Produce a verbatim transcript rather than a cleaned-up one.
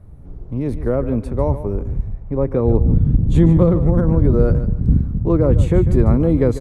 He just grabbed it and took off with it. He like that little June bug worm. Look at that. Look, I choked it. I know you guys